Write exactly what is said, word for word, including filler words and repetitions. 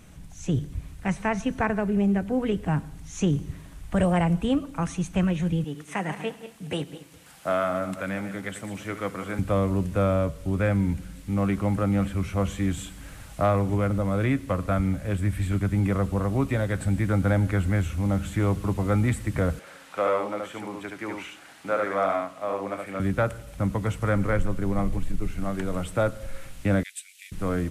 Sí. Que es faci part del vivenda pública? Sí. Però garantim el sistema jurídic. S'ha de fer bé. Uh, entenem que aquesta moció que presenta el grup de Podem no li compren ni els seus socis al govern de Madrid, per tant és difícil que tingui recorregut i en aquest sentit entenem que és més una acció propagandística que una acció amb objectius d'arribar a alguna finalitat. Tampoc esperem res del Tribunal Constitucional i de l'Estat i en aquest sentit